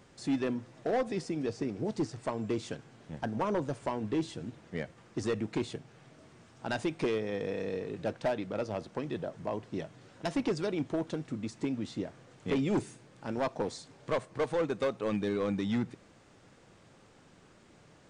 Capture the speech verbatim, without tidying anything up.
See them, all these things they're saying, what is the foundation? Yeah. And one of the foundation yeah. is education. And I think uh, Doctor Baraza has pointed about here. And I think it's very important to distinguish here yeah. the youth and workers. Prof, Prof, hold the thought on the on the youth.